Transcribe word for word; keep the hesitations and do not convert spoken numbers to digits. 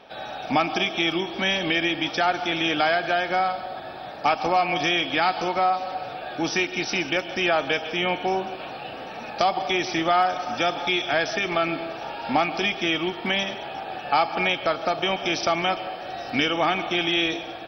मंत्री के रूप में मेरे विचार के लिए लाया जाएगा अथवा मुझे ज्ञात होगा, उसे किसी व्यक्ति या व्यक्तियों को तब के सिवाय जबकि ऐसे मंत्री के रूप में अपने कर्तव्यों के सम्यक निर्वहन के लिए